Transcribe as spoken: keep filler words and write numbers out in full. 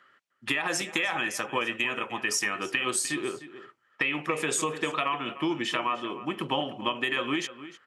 guerras internas, sacou? Ali dentro acontecendo. Eu tenho, eu, eu tenho um professor que tem um canal no YouTube chamado, muito bom, o nome dele é Luiz